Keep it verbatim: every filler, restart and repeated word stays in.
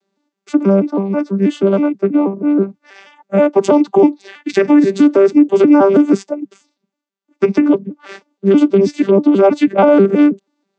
to najtrudniejszy element tego e, początku. I chciałem powiedzieć, że to jest mój pożegnalny występ w tym tygodniu. Wiem, że to niski lot żarcik, ale